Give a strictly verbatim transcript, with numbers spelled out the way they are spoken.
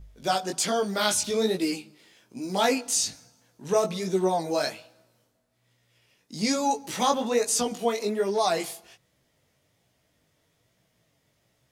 that the term masculinity might rub you the wrong way. You probably at some point in your life